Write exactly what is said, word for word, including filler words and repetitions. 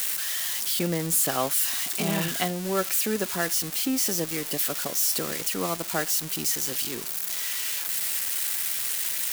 human self and, yeah. and work through the parts and pieces of your difficult story, through all the parts and pieces of you.